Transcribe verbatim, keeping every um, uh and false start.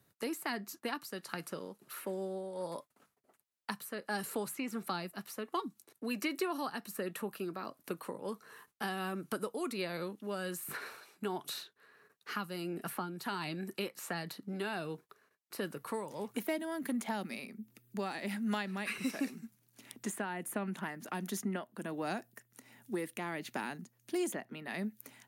they said the episode title for episode uh, for season five, episode one. We did do a whole episode talking about the crawl, um, but the audio was not having a fun time. It said no to the crawl. If anyone can tell me why my microphone decides sometimes I'm just not going to work with GarageBand, please let me know.